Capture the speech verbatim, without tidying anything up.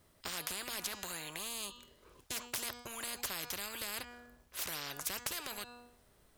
आगे म्हाजे भयणी, इतले उणें खायत रावल्यार फ्राक जातलें मगो.